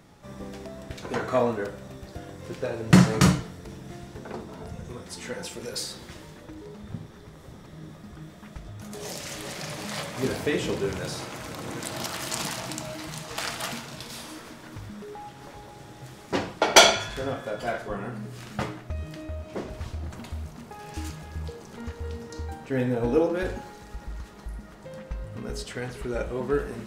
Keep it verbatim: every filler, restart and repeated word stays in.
Your colander. Put that in the thing. Let's transfer this. You get a facial doing this. Let's turn off that back burner. Drain that a little bit. And let's transfer that over into